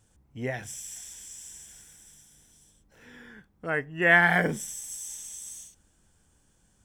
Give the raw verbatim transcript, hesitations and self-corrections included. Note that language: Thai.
yes like yes